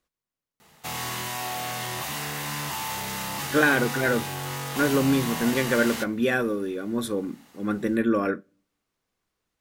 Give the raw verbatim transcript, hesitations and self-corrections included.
Claro, claro. No es lo mismo, tendrían que haberlo cambiado, digamos, o, o mantenerlo al...